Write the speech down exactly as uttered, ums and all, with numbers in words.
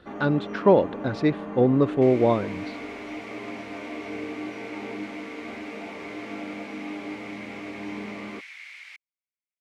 and trod as if on the four winds.